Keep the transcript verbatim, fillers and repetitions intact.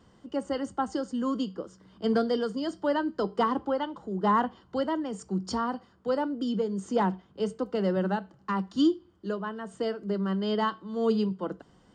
que ser espacios lúdicos, en donde los niños puedan tocar, puedan jugar, puedan escuchar, puedan vivenciar esto que de verdad aquí lo van a hacer de manera muy importante.